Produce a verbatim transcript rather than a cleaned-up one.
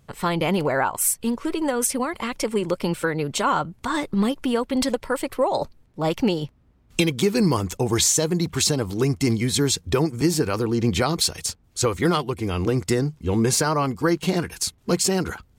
find anywhere else, including those who aren't actively looking for a new job, but might be open to the perfect role, like me. In a given month, over seventy percent of LinkedIn users don't visit other leading job sites. So if you're not looking on LinkedIn, you'll miss out on great candidates, like Sandra.